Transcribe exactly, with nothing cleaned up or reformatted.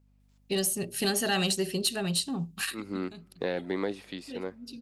Financi- Financeiramente, definitivamente não. Uhum. É bem mais difícil, né?